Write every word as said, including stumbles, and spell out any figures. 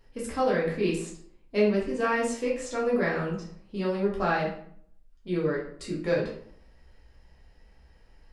His color increased, and with his eyes fixed on the ground, he only replied, "You were too good."